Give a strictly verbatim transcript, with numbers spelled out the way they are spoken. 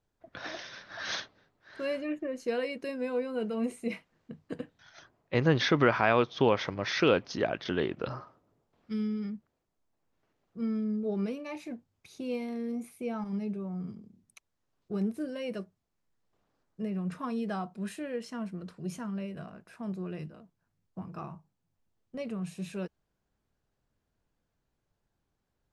所以就是学了一堆没有用的东西。哎，那你是不是还要做什么设计啊之类的？嗯嗯，我们应该是偏向那种文字类的那种创意的，不是像什么图像类的创作类的广告，那种是设。